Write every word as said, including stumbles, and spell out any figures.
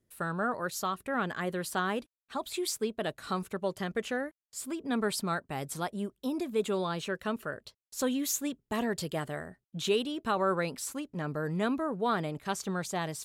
Firmer or softer on either side? Helps you sleep at a comfortable temperature? Sleep Number smart beds let you individualize your comfort, so you sleep better together. J D Power ranks Sleep Number number one in customer satisfaction